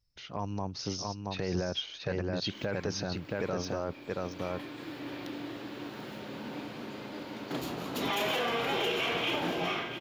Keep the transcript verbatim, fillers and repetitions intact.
Anlamsız, anlamsız şeyler, şeyler, ya da müzikler ya da desen müzikler biraz desen, daha biraz daha